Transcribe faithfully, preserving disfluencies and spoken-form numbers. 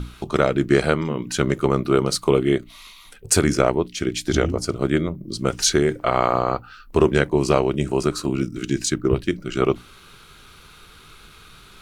Pokrády během, protože my komentujeme s kolegy celý závod, čili dvacet čtyři hodin, jsme tři a podobně jako v závodních vozech jsou vždy tři piloti, takže